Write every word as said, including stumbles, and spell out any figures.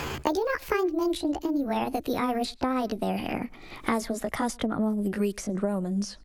I do not find mentioned anywhere that the Irish dyed their hair, as was the custom among the Greeks and Romans.